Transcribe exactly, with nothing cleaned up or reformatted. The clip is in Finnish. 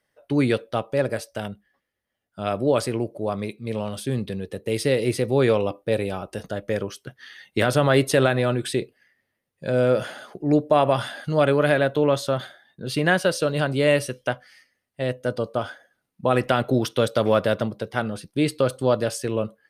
tuijottaa pelkästään vuosilukua, milloin on syntynyt, että ei se, ei se voi olla periaate tai peruste. Ihan sama itselläni on yksi ö, lupaava nuori urheilija tulossa. No sinänsä se on ihan jees, että, että tota, valitaan kuusitoistavuotiaita, mutta että hän on sitten viisitoistavuotias silloin